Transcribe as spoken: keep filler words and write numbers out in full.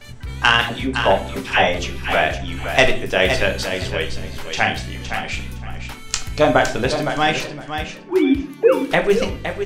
and you've got your page where you edit the data, so to speak, change the information. Going back to the list information, everything, everything.